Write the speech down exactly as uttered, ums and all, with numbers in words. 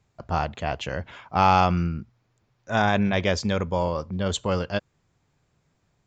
a podcatcher. Um, and I guess notable, no spoiler.